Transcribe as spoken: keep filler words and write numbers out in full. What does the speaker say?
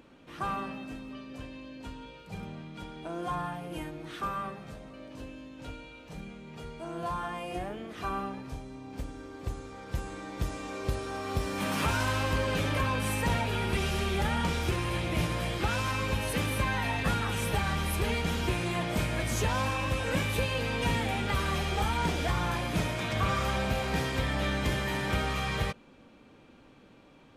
Heart, a lion heart, a lion heart.